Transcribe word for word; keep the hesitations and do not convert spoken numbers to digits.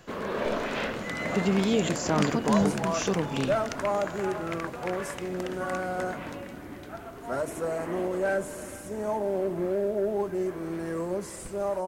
Подвези Александра по кругу, сто рублей.